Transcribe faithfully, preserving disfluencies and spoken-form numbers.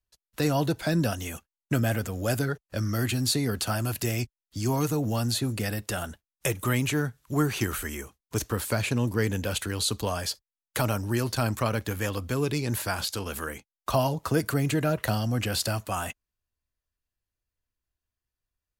They all depend on you. No matter the weather, emergency, or time of day, you're the ones who get it done. At Grainger, we're here for you with professional-grade industrial supplies. Count on real-time product availability and fast delivery. Call, click Grainger dot com, or just stop by.